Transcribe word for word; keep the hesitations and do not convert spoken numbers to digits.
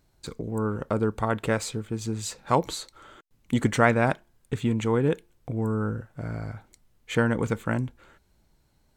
or other podcast services helps. You could try that if you enjoyed it, or uh, sharing it with a friend.